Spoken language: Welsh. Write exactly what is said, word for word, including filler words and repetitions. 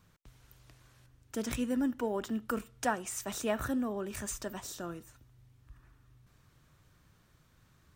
Dydych chi ddim yn bod yn gwrtais, felly ewch yn ôl i'ch ystafelloedd.